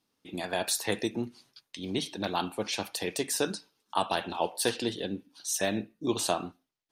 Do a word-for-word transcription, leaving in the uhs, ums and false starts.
Erwerbstätigen, die nicht in der Landwirtschaft tätig sind, arbeiten hauptsächlich in Saint-Ursanne.